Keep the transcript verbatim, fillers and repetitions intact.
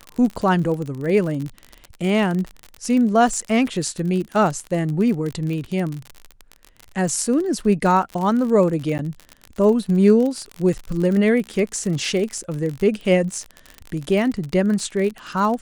who climbed over the railing and seemed less anxious to meet us than we were to meet him. As soon as we got on the road again, those mules, with preliminary kicks and shakes of their big heads, began to demonstrate how